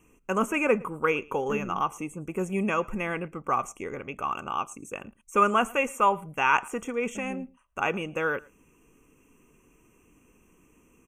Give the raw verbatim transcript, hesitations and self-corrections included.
Unless they get a great goalie mm-hmm. in the offseason, because you know Panarin and Bobrovsky are going to be gone in the offseason. So unless they solve that situation, mm-hmm. I mean, they're...